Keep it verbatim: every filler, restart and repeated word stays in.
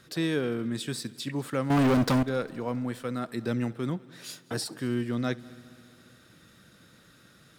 Euh, messieurs, c'est Thibaut Flamand, Yohan Tanga, Yoram Mouefana et Damien Penaud. Est-ce qu'il y en a